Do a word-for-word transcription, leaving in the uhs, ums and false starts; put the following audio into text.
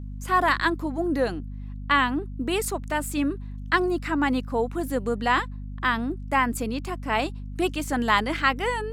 सारआ आंखौ बुंदों आं बे सप्तासिम आंनि खामानिखौ फोजोबोब्ला आं दानसेनि थाखाय भेकेसन लानो हागोन।